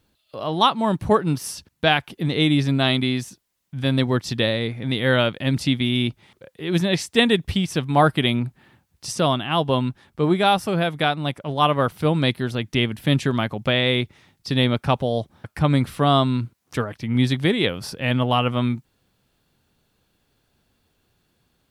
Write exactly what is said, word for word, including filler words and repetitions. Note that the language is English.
a lot more importance back in the eighties and nineties than they were today in the era of M T V. It was an extended piece of marketing to sell an album, but we also have gotten like a lot of our filmmakers like David Fincher, Michael Bay, to name a couple, coming from directing music videos, and a lot of them